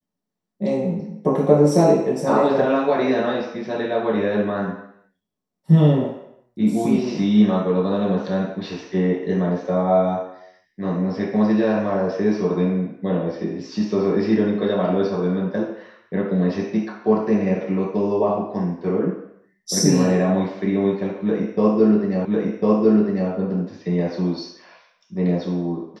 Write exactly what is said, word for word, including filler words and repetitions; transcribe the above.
En- porque cuando sale, él Ah, sale de pues está en la... la guarida, ¿no? Es que sale la guarida del man. Hmm, Y, uy, sí, sí, me acuerdo cuando le muestran, uy, es que el man estaba, no, no sé cómo se llamará ese desorden, bueno, es, es chistoso, es irónico llamarlo desorden mental, pero como ese tic por tenerlo todo bajo control, porque el man sí, era muy frío, muy calculado, y todo lo tenía, y todo lo tenía bajo control, entonces tenía sus, tenía su,